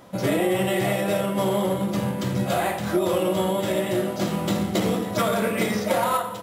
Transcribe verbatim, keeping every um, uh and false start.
Tiene del mondo, ecco il momento.